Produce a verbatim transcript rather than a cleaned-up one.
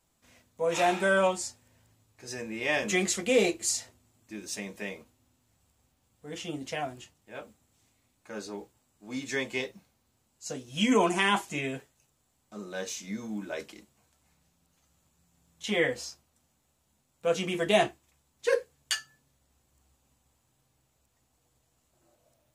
Boys and girls. Because in the end... Drinks for Geeks. Do the same thing. We're issuing the challenge. Yep. Because we drink it. So you don't have to. Unless you like it. Cheers. Belchy Beaver Den.